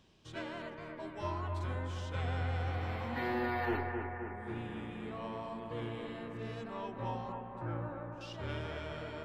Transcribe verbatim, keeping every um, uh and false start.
A watershed. We all live in a watershed.